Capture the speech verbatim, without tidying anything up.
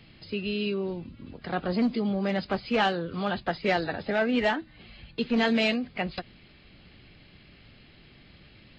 sigui, que representi un moment especial, molt especial de la seva vida, i finalment que ens